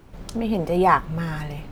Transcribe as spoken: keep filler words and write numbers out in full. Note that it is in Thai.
ไม่เห็นจะอยากมาเลย